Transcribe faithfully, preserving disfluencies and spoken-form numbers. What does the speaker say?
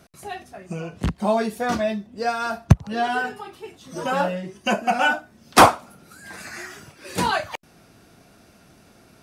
Carl, are you filming? Yeah. Yeah. I'm in my kitchen. Yeah. Yeah.